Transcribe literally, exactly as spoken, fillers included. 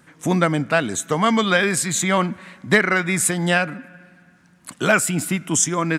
fundamentales. Tomamos la decisión de rediseñar las instituciones